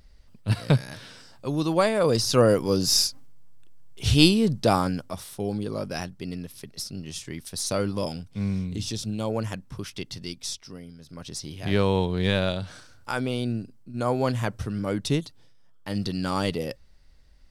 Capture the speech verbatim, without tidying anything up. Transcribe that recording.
Yeah. Well, the way I always saw it was he had done a formula that had been in the fitness industry for so long. Mm. It's just no one had pushed it to the extreme as much as he had. Yo, yeah. I mean, no one had promoted and denied it